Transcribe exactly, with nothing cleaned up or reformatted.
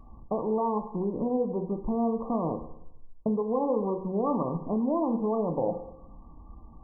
At last we entered the Japan Current, and the weather was warmer and more enjoyable.